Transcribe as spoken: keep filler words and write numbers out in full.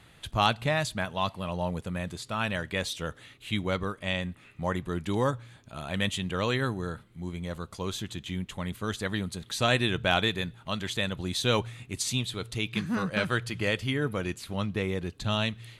podcast. Matt Loughlin along with Amanda Stein. Our guests are Hugh Weber and Marty Brodeur. Uh, I mentioned earlier we're moving ever closer to June twenty-first. Everyone's excited about it, and understandably so. It seems to have taken forever to get here, but it's one day at a time.